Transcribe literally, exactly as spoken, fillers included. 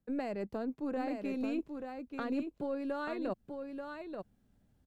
marathon पुराय केली आणि पयलो आयलो पयलो आयलो